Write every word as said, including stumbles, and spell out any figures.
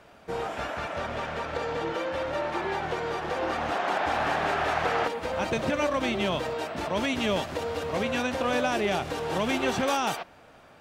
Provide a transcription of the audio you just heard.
Atención a Robinho. Robinho. Robinho dentro del área. Robinho se va.